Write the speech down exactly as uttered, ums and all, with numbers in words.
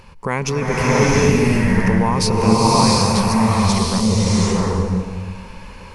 gradually became, with the loss of that alliance,